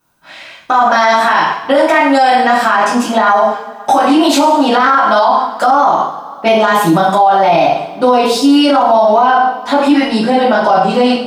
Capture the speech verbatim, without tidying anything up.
ต่อมาค่ะเรื่องการเงินนะคะจริงๆแล้วคนที่มีโชคมีลาภเนาะก็เป็นราศีมังกรแหละโดยที่เรามองว่าถ้าพี่เป็นมีเพื่อนเป็นมังกรพี่ก็